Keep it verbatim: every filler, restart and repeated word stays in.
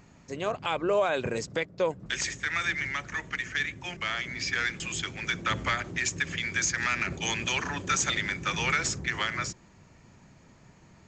El señor habló al respecto. El sistema de mi macro periférico va a iniciar en su segunda etapa este fin de semana con dos rutas alimentadoras que van a